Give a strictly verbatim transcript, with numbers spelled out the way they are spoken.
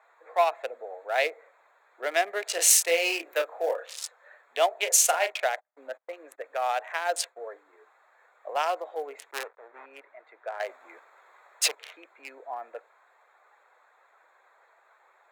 profitable, right? Remember to stay the course. Don't get sidetracked from the things that God has for you. Allow the Holy Spirit to lead and to guide you, to keep you on the